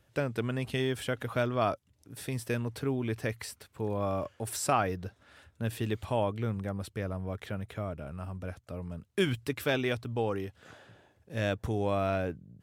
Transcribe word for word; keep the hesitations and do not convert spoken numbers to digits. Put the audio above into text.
Jag vet inte, men ni kan ju försöka själva. Finns det en otrolig text på Offside när Filip Haglund, gamla spelaren, var krönikör där, när han berättar om en utekväll i Göteborg eh, på